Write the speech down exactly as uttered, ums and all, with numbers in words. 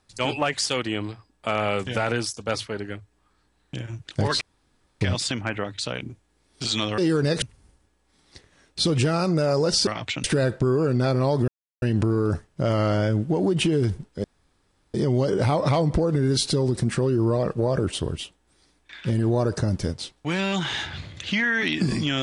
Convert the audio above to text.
don't like sodium, uh, yeah. that is the best way to go. Yeah, or calcium hydroxide. This is another. Hey, you're an ex- so, John, uh, let's say extract brewer and not an all-grain brewer. Uh, what would you? You know, what? How how important it is still to control your raw water source and your water contents? Well, here, you know.